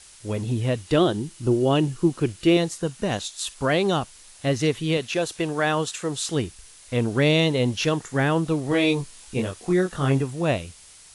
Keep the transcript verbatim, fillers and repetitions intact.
When he had done, the one who could dance the best sprang up, as if he had just been roused from sleep, and ran and jumped round the ring in a queer kind of way.